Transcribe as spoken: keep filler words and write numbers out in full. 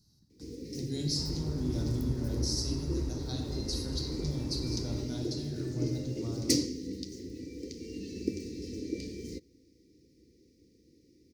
The Grace Victoria meteorite stating that the height of its first appearance was about ninety or one hundred miles.